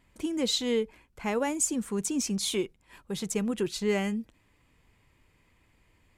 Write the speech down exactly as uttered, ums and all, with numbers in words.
听的是台湾幸福进行曲，我是节目主持人